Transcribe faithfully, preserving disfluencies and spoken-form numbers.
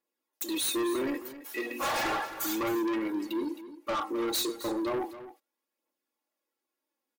du sommet était manuellement dit, parvint cependant